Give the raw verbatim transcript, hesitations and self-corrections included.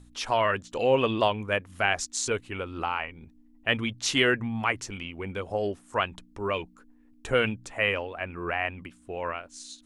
charged all along that vast circular line, and we cheered mightily when the whole front broke, turned tail, and ran before us.